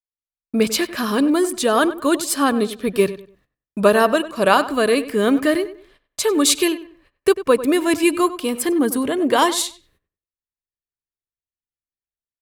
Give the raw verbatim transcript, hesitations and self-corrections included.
مےٚ چھےٚ کھہن منٛز جان کوج ژھارنٕچ فکر۔ برابر خوراک ورٲے کٲم کرٕنۍ چھےٚ مشکل، تہٕ پٔتمہ ؤریہ گوٚو کینژن موزورن غش۔